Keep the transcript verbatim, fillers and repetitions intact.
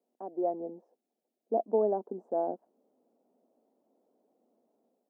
Add the onions. Let boil up and serve.